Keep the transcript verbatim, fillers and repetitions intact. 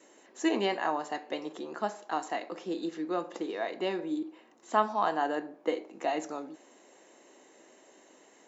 so in the end I was like panicking cause I was like okay if we go and play right then we somehow or another that guy is gonna be